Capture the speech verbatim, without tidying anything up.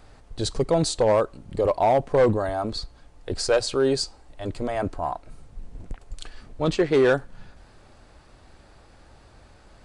Just click on Start, go to All Programs, Accessories, and Command Prompt. Once you're here,